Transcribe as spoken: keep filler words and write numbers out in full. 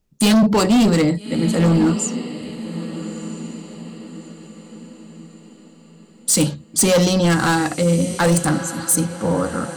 tiempo libre de mis alumnos. Sí, sí, en línea a, eh, a distancia, sí, por,